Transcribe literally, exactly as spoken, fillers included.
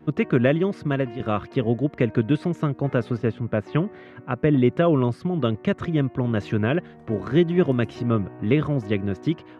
Notez que l'Alliance Maladies Rares, qui regroupe quelques deux cent cinquante associations de patients, appelle l'État au lancement d'un quatrième plan national pour réduire au maximum l'errance diagnostique